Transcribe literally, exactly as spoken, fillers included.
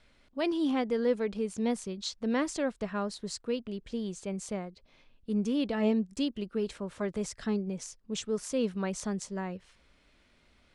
When he had delivered his message, the master of the house was greatly pleased and said, "Indeed, I am deeply grateful for this kindness, which will save my son's life."